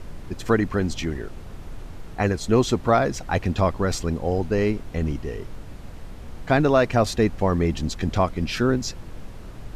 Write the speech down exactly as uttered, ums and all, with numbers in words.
It's Freddie Prinze Junior And it's no surprise I can talk wrestling all day, any day. Kinda like how State Farm agents can talk insurance